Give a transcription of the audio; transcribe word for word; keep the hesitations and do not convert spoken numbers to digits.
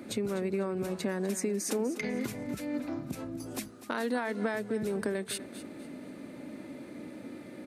watching my video on my channel. See you soon. I'll write back with new collection.